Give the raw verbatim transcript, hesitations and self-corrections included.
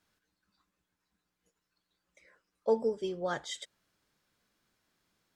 Ogilvy watched.